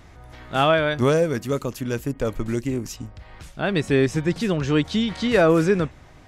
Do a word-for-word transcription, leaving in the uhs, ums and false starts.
Ah ouais, ouais. Ouais, bah tu vois, quand tu l'as fait, t'es un peu bloqué aussi. Ouais, mais c'était qui dans le jury? Qui, qui a osé ne